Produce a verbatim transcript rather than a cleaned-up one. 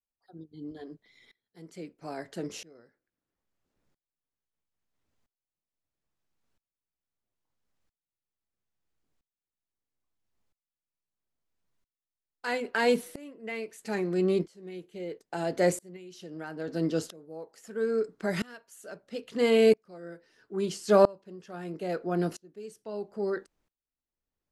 come in and, and take part, I'm sure. I, I think next time we need to make it a destination rather than just a walkthrough, perhaps a picnic, or we stop and try and get one of the baseball courts